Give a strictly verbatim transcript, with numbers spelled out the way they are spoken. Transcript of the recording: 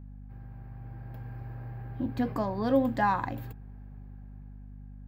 He took a little dive.